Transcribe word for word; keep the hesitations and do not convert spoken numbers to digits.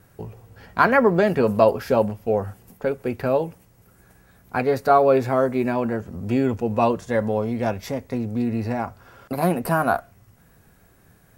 I've never been to a boat show before, truth be told. I just always heard, you know, there's beautiful boats there, boy. You got to check these beauties out. It ain't the kind of